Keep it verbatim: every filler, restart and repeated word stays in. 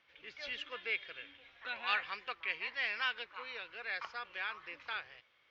इस चीज को देख रहे हैं। और हम तो कह ही रहे हैं ना, अगर कोई अगर ऐसा बयान देता है